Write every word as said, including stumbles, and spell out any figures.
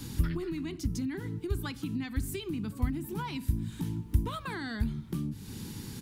When we went to dinner, it was like he'd never seen me before in his life. Bummer!